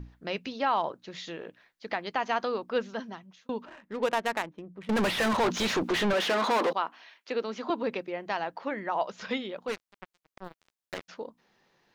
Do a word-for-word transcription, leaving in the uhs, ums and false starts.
没必要，就是就感觉大家都有各自的难处。如果大家感情不是那么深厚，基础不是那么深厚的话，这个东西会不会给别人带来困扰？所以也会没错。